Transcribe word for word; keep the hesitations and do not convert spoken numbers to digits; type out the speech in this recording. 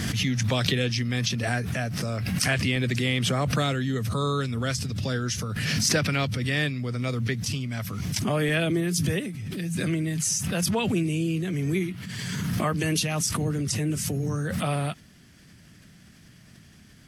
huge bucket, as you mentioned, at, at the at the end of the game. So how proud are you of her and the rest of the players for stepping up again with another big team effort? Oh, yeah. I mean, it's big. It's, I mean, it's that's what we need. I mean, we our bench outscored them ten to four. Uh,